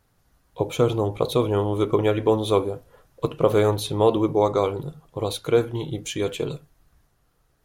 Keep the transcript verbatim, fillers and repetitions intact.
"Obszerną pracownię wypełniali bonzowie, odprawiający modły błagalne, oraz krewni i przyjaciele."